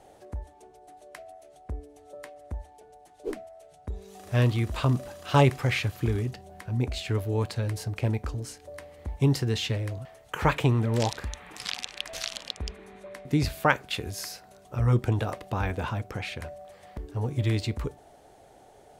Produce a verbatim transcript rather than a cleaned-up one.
And you pump high pressure fluid, a mixture of water and some chemicals, into the shale, cracking the rock. These fractures are opened up by the high pressure, and what you do is you put